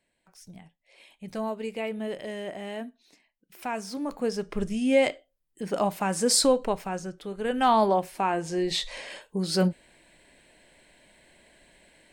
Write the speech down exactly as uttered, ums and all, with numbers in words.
a cozinhar. Então obriguei-me a, a, a faz uma coisa por dia, ou faz a sopa, ou faz a tua granola, ou fazes os hambúrgueres.